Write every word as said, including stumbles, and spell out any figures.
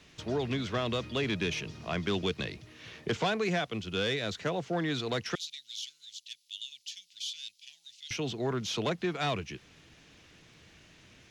World News Roundup Late Edition. I'm Bill Whitney. It finally happened today as California's electricity reserves dipped below two percent. Power officials ordered selective outages.